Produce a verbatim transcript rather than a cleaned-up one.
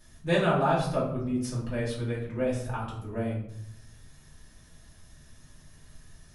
Then our livestock would need some place where they could rest out of the rain.